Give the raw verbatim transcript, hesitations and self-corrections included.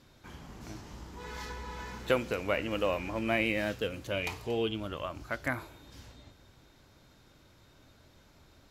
Trông tưởng vậy nhưng mà độ ẩm hôm nay tưởng trời khô nhưng mà độ ẩm khá cao.